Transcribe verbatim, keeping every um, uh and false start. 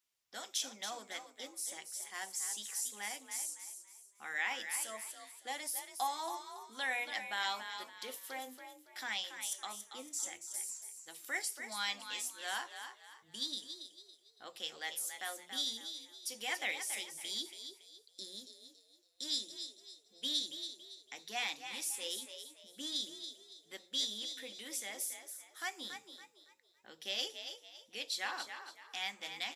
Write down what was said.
Don't you know that insects have six legs? Alright, so let us all learn about the different kinds of insects. The first one is the bee. Okay, let's spell bee together. Say B, E, E, bee. Again, you say bee. The bee produces honey. Okay, good job. And the next